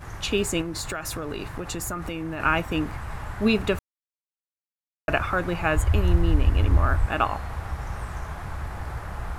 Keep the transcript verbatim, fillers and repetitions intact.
chasing stress relief, which is something that I think we've defined that it hardly has any meaning anymore at all.